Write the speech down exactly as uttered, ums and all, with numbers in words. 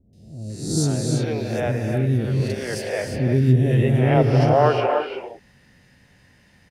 I assume that as a leader tech, you have the margin